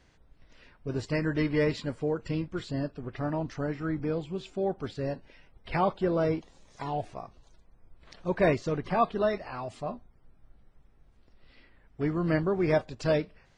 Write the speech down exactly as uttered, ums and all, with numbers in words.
With a standard deviation of fourteen percent, the return on Treasury bills was four percent. Calculate alpha. Okay, so to calculate alpha, we remember we have to take